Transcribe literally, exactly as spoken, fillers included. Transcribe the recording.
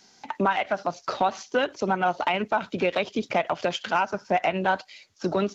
mal etwas, was kostet, sondern was einfach die Gerechtigkeit auf der Straße verändert zugunsten